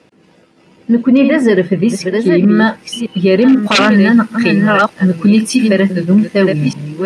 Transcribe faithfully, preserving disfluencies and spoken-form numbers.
Nekkni d azref d isekkim gar yimeqqranen neqqim ɣef nekkni d tifrat d umtawen.